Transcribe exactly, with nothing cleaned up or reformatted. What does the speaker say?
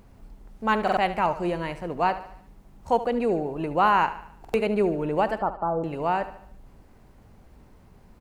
มันกับแฟนเก่าคือยังไงสรุปว่าคบกันอยู่หรือว่าคุยกันอยู่หรือว่าจะกลับไปหรือว่า